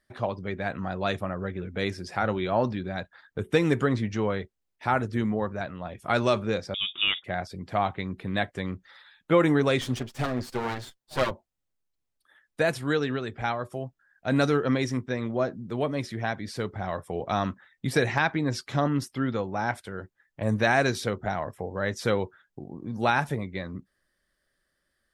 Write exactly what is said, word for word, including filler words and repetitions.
cultivate that in my life on a regular basis? How do we all do that? The thing that brings you joy, how to do more of that in life. I love this. I love casting, talking, connecting, building relationships, telling stories. So that's really, really powerful. Another amazing thing, what the what makes you happy is so powerful. Um, you said happiness comes through the laughter, and that is so powerful, right? So laughing again,